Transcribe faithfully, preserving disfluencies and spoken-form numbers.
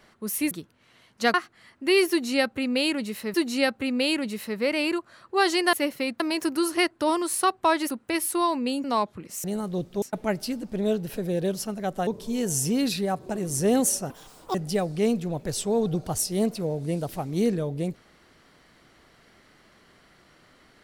O C I S G. Desde o dia primeiro de fevereiro, dia primeiro de fevereiro, o agendamento ser feito dos retornos só pode ser pessoalmente em Florianópolis. Adotou, a partir de primeiro de fevereiro, Santa Catarina, o que exige a presença de alguém, de uma pessoa, ou do paciente, ou alguém da família, alguém